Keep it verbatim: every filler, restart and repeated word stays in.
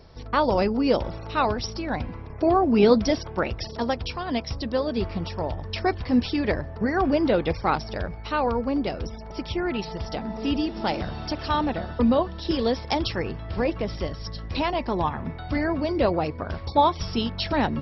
alloy wheels, power steering, four-wheel disc brakes, electronic stability control, trip computer, rear window defroster, power windows, security system, C D player, tachometer, remote keyless entry, brake assist, panic alarm, rear window wiper, cloth seat trim,